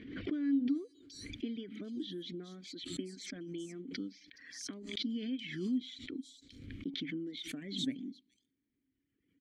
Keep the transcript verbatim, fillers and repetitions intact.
quando elevamos os nossos pensamentos ao que é justo e que nos faz bem.